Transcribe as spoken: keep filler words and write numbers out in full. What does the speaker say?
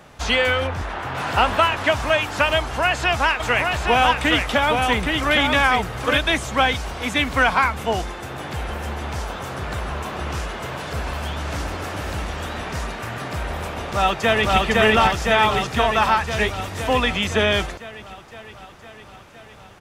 And that completes an impressive hat-trick. Well, hat keep counting, well, keep three counting. now, but at this rate, he's in for a hatful. Well, Derek, well, you can Derek, relax now, he's got the hat-trick, fully deserved.